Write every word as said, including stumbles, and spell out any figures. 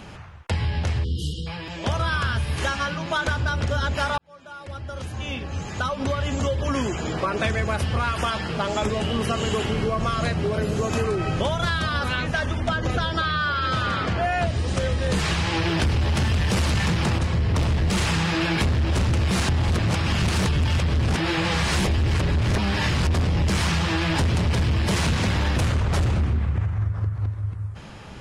Horas, jangan lupa datang ke acara Polda Waterski tahun dua ribu dua puluh. Pantai Bebas Prabak tanggal dua puluh sampai dua puluh dua Maret dua ribu dua puluh. Horas, kita jumpa di sana. Oke, oke, oke.